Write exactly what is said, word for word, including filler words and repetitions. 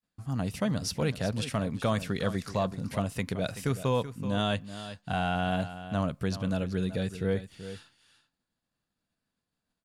I don't know, you throw me on the spot here, Cab. I'm just trying to, I'm going through every club and trying to think about Thilthorpe. No. Uh, no one at Brisbane that I'd really go through.